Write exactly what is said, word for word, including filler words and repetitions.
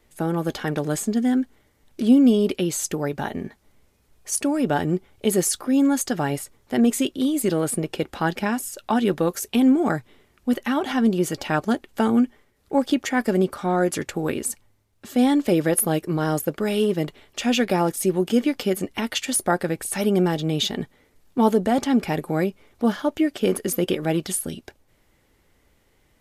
phone all the time to listen to them, you need a Story Button. Story Button is a screenless device that makes it easy to listen to kid podcasts, audiobooks, and more without having to use a tablet, phone, or keep track of any cards or toys. Fan favorites like Miles the Brave and Treasure Galaxy will give your kids an extra spark of exciting imagination, while the bedtime category will help your kids as they get ready to sleep.